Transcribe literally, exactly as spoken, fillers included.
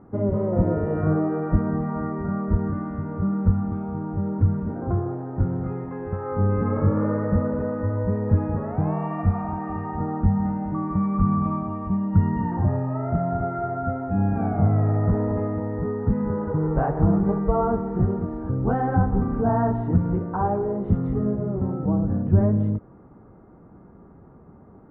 Back on the buses, went up in flashes, the Irish tune was drenched